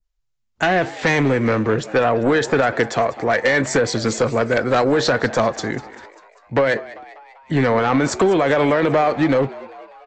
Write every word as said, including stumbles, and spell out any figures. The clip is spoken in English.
I have family members that I wish that I could talk to, like ancestors and stuff like that, that I wish I could talk to. But, you know, when I'm in school, I got to learn about, you know,